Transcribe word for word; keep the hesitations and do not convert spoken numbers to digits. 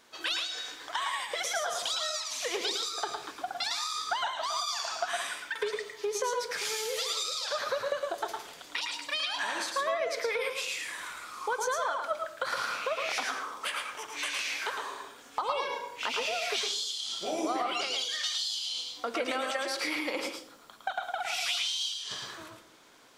He sounds crazy. he, he sounds crazy. Ice cream. What's up? Oh, I think he's good. Whoa, okay. Okay, no, no screaming.